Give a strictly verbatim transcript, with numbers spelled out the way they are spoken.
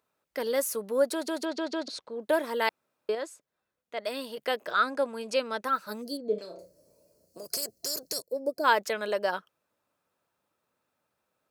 कल्ह सुबुह जो जो जो जो स्कूटर हलाए वियसि, तॾहिं हिक कांग मुंहिंजे मथां हंगी ॾिनो। मूंखे तुर्त उॿिका अचण लॻा।